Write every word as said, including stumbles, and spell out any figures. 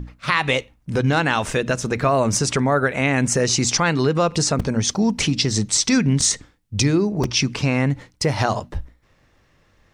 habit, the nun outfit, that's what they call them. Sister Margaret Ann says she's trying to live up to something her school teaches its students. Do what you can to help.